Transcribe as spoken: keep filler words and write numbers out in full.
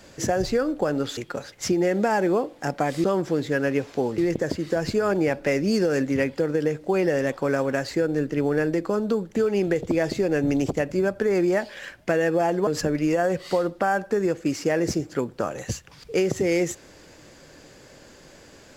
Sanción cuando chicos. Sin embargo, a partir son funcionarios públicos. De esta situación y a pedido del director de la escuela de la colaboración del Tribunal de Conducta, una investigación administrativa previa para evaluar responsabilidades por parte de oficiales instructores. Ese es